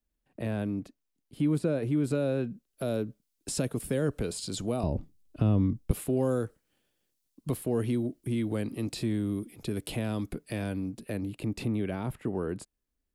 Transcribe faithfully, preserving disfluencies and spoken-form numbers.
and he was a he was a, a psychotherapist as well. Um, before before he he went into into the camp, and and he continued afterwards.